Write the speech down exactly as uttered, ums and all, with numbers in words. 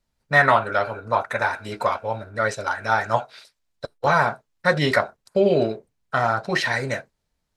แน่นอนอยู่แล้วครับผมหลอดกระดาษดีกว่าเพราะว่ามันย่อยสลายได้เนาะแต่ว่าถ้าดีกับผู้อ่าผู้ใช้เนี่ย